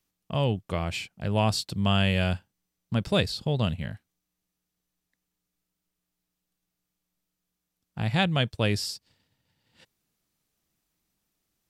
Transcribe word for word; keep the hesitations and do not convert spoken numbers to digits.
Oh, gosh. I lost my, uh, my place. Hold on here. I had my place.